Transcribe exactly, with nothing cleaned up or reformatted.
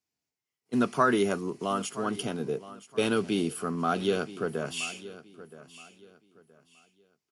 In the party had launched one candidate, Bano B from Madhya Pradesh.